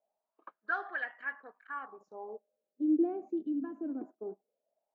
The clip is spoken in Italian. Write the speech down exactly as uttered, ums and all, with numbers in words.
Dopo l'attacco a Carlisle, gli inglesi invasero la Scozia.